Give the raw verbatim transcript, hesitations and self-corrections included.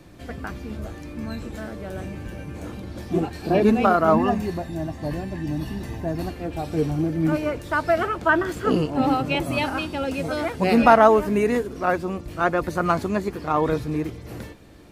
ekspektasi Pak, semua kita jalani. Mungkin Pak Raul lagi enak badan atau gimana sih? Kayaknya kayak capek banget nih. Oh iya, capek karena panasan. Oh, oke, siap nih kalau gitu. Mungkin Pak Raul sendiri langsung ada pesan langsungnya sih ke Kak Aurel sendiri.